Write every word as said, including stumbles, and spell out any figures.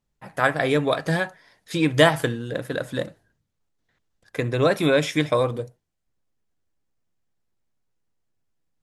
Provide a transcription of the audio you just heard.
انت عارف ايام وقتها في ابداع في ال... في الافلام. لكن دلوقتي ما بقاش فيه الحوار ده.